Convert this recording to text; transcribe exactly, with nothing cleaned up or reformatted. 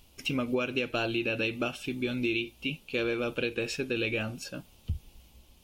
L'ultima guardia pallida dai baffi biondi ritti, che aveva pretese ed eleganza.